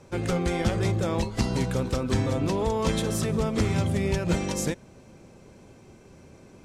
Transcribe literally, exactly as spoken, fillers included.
Na caminhada então, e cantando na noite eu sigo a minha vida.